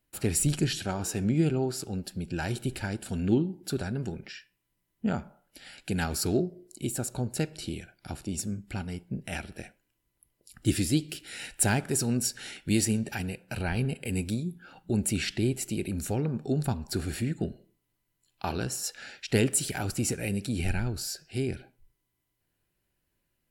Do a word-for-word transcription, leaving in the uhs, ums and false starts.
auf der Siegerstraße mühelos und mit Leichtigkeit von Null zu deinem Wunsch. Ja, genau so ist das Konzept hier auf diesem Planeten Erde. Die Physik zeigt es uns, wir sind eine reine Energie und sie steht dir im vollen Umfang zur Verfügung. Alles stellt sich aus dieser Energie heraus, her.